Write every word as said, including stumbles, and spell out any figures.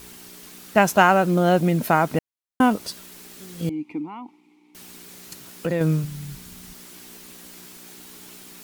Der starter den med, at min far bliver holdt i København. Øhm,